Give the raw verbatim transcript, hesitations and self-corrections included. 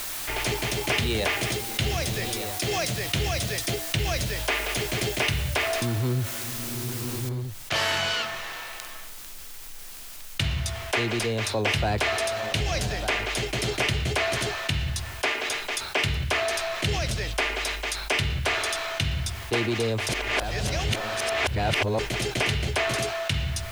Yeah. Poison, poison, poison, poison. Mm-hmm. Mm-hmm. Baby, they in full effect. Poison. Poison. Baby, they in full effect. Got full up.